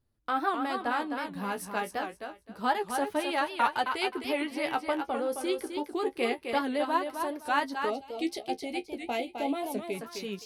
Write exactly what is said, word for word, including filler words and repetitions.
अहाँ मैदान में घास काटब, घरक सफैया आ एतेक धरि जे अपन पड़ोसीक कुकुरकेँ टहलेबाक सन काज कऽ किछु अतिरिक्त पाइ कमा सकैत छी।